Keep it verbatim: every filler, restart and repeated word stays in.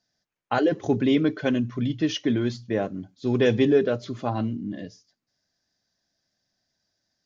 Alle Probleme können politisch gelöst werden, so der Wille dazu vorhanden ist.